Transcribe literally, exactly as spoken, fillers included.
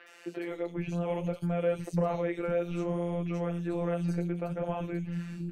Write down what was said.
Как обычно, на воротах Мерет справа играет Джо, Джованни Ди Лоренци, капитан команды.